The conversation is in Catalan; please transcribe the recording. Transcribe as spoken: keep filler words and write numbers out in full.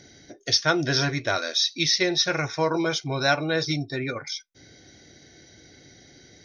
Estan deshabitades i sense reformes modernes interiors.